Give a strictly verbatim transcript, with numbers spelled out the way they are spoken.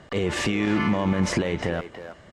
A few moments later.